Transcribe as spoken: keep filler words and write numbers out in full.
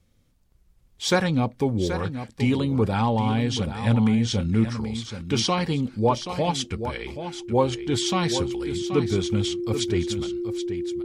Setting up the war, up the dealing war, with allies dealing and with enemies and neutrals, and deciding what deciding cost to what pay, cost to was pay decisively was decisively the business of statesmen. Of statesmen.